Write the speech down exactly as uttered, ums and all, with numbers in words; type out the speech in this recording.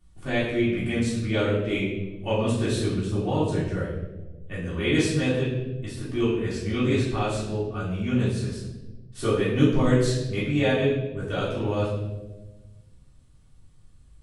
Factory begins to be out of date almost as soon as the walls are dry, and the latest method is to build as nearly as possible on the unit system, so that new parts may be added without the loss